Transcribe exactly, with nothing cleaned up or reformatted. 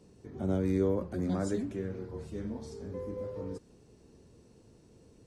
Han habido animales que recogemos en distintas condiciones.